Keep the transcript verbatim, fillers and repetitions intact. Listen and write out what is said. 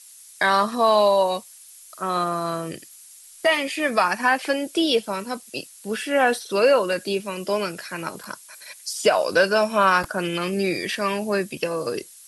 然后，嗯，但是吧，它分地方，它比不是所有的地方都能看到它。小的的话，可能女生会比较